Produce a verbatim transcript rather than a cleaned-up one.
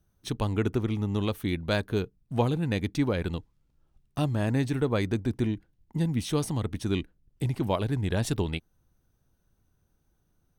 ച്ച് പങ്കെടുത്തവരിൽ നിന്നുള്ള ഫീഡ്ബാക്ക് വളരെ നെഗറ്റീവ് ആയിരുന്നു, ആ മാനേജരുടെ വൈദഗ്ധ്യത്തിൽ ഞാൻ വിശ്വാസം അർപ്പിച്ചതിൽ എനിക്ക് വളരെ നിരാശ തോന്നി.